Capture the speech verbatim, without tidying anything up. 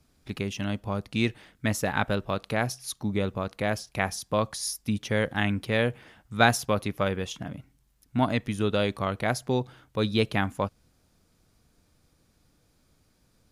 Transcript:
اپلیکیشن های پادگیر مثل اپل پادکست، گوگل پادکست، کست باکس، تیچر، انکر و اسپاتیفای بشنوین. ما اپیزودهای کارکسب رو با یکم فاصله